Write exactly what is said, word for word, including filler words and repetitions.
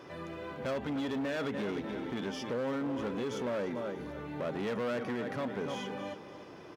helping you to navigate through the storms of this life by the ever-accurate compass